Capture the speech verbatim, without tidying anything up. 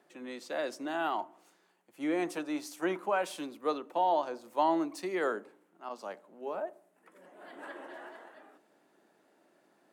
And he says, now, if you answer these three questions, Brother Paul has volunteered. And I was like, what?